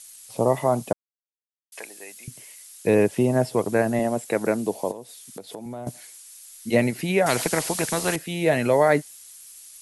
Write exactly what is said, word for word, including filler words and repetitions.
صراحة أنت اللي زي دي آه، في ناس واخداها ان هي ماسكه براند وخلاص، بس هم يعني في على فكره في وجهه نظري في يعني لو هو عايز